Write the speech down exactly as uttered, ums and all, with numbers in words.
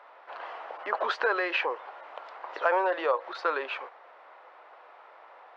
E o Constellation? Tá vendo ali, ó, Constellation.